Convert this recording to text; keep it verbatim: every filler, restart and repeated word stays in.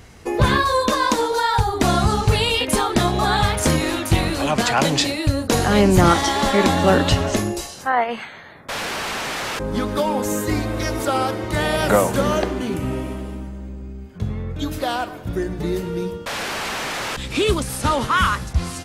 Whoa, whoa, whoa, whoa, we don't know what to do. I have a challenge. I am not here to flirt. Hi. You're gonna see it's our destiny. You got a friend in me. He was so hot.